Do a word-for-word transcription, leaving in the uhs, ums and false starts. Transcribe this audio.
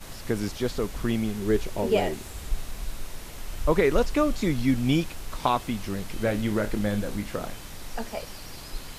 because it's just so creamy and rich already. Yes. Okay, let's go to unique coffee drink that you recommend that we try. Okay.